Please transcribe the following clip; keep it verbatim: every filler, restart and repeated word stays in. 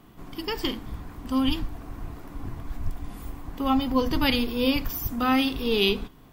ঠিক আছে, ধরি। তো আমি বলতে পারি এক্স বাই এ